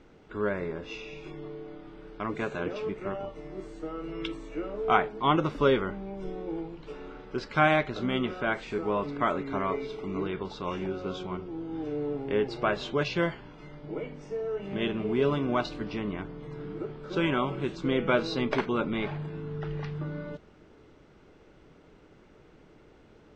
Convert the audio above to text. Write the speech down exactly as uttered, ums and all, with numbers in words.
grayish. I don't get that. It should be purple. Alright, on to the flavor. This kayak is manufactured, well, it's partly cut off from the label, so I'll use this one. It's by Swisher, made in Wheeling, West Virginia. So, you know, it's made by the same people that make